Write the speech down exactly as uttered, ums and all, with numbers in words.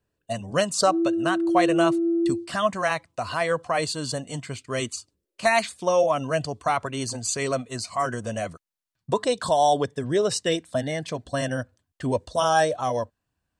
and rents up but not quite enough to counteract the higher prices and interest rates, cash flow on rental properties in Salem is harder than ever. Book a call with the Real Estate Financial Planner to apply our